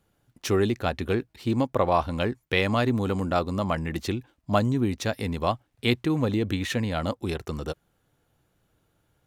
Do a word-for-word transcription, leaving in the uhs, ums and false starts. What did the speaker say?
ചുഴലിക്കാറ്റുകൾ, ഹിമപ്രവാഹങ്ങൾ, പേമാരി മൂലമുണ്ടാകുന്ന മണ്ണിടിച്ചിൽ, മഞ്ഞുവീഴ്ച എന്നിവ ഏറ്റവും വലിയ ഭീഷണിയാണ് ഉയർത്തുന്നത്.